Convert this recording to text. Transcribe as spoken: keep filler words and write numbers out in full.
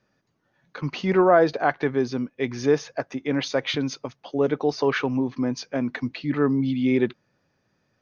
Computerized activism exists at the intersections of political social movements and computer-mediated